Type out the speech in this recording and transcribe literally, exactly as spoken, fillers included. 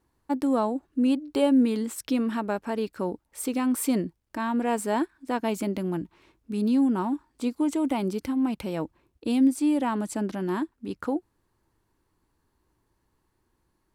तामिलनाडुआव mid day meal scheme हाबाफारिखौ सिगांसिन कामराजआ जागायजेनदोंमोन, बिनि उनाव जिगुजौ दाइनजिथाम मायथाइयाव एम जि रामचन्द्रनआ बिखौ